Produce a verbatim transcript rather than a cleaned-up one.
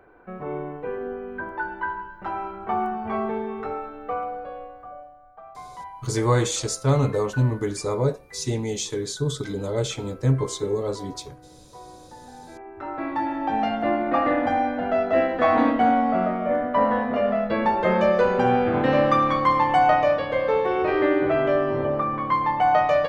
Развивающиеся страны должны мобилизовать все имеющиеся ресурсы для наращивания темпов своего развития.